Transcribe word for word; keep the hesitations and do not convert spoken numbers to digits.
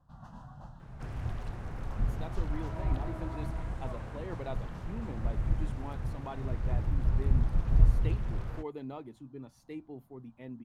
That's a real thing, not even just as a player, but as a human. Like, you just want somebody like that who's been a staple for the Nuggets, who's been a staple for the N B